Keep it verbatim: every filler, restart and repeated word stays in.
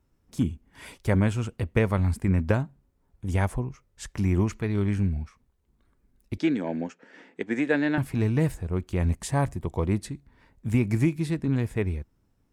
Κι και αμέσως επέβαλαν στην ΕΝΤΑ διάφορους σκληρούς περιορισμούς. Εκείνη όμως, επειδή ήταν ένα φιλελεύθερο και ανεξάρτητο κορίτσι, διεκδίκησε την ελευθερία.